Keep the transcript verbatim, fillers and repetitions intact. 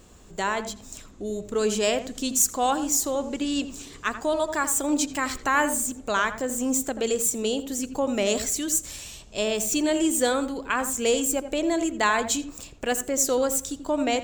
o projeto que discorre sobre a colocação de cartazes e placas em estabelecimentos e comércios, é, sinalizando as leis e a penalidade para as pessoas que cometem